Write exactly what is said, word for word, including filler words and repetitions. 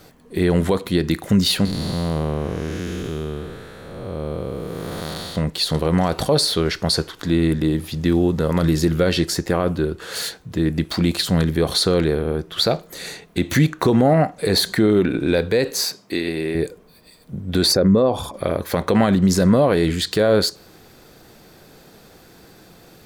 Et on voit qu'il y a des conditions euh, euh, qui sont vraiment atroces. Je pense à toutes les, les vidéos dans les élevages, et cetera, de, de, des poulets qui sont élevés hors sol, et, euh, tout ça. Et puis, comment est-ce que la bête est de sa mort, euh, enfin, comment elle est mise à mort et jusqu'à